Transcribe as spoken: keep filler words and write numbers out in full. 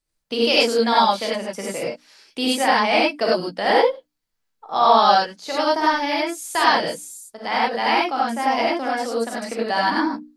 ठीक है, सुनना ऑप्शन अच्छे से। तीसरा है कबूतर और चौथा है सारस। बताया बताया कौन सा है, थोड़ा सोच समझ के बताना।